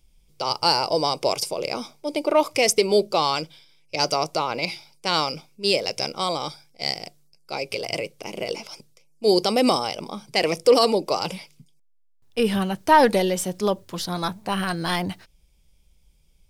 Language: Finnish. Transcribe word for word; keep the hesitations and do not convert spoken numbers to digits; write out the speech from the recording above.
ta, ää, omaan portfolioon. Mutta niinku rohkeasti mukaan. Ja tota, niin, tämä on mieletön ala, ää, kaikille erittäin relevantti. Muutamme maailmaa. Tervetuloa mukaan. Ihana, täydelliset loppusanat tähän näin.